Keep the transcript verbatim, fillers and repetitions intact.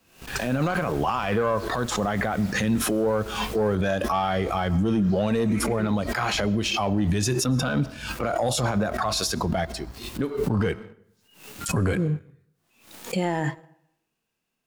And I'm not going to lie, there are parts what I gotten pinned for or that I, I really wanted before, and I'm like, gosh, I wish I'll revisit sometimes, but I also have that process to go back to. Nope, we're good. We're good. Yeah.